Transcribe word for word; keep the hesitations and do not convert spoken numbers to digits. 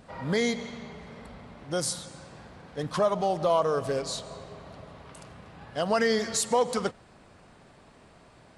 meet this incredible daughter of his. And when he spoke to the